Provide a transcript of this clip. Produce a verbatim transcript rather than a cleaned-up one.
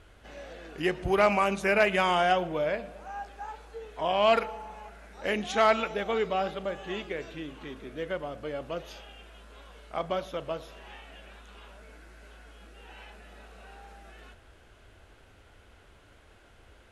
ये पूरा मानसेरा यहाँ आया हुआ है और इंशाल्लाह देखो भी बात समझ ठीक है ठीक ठीक ठीक देखो बात भैया बस अब बस अब बस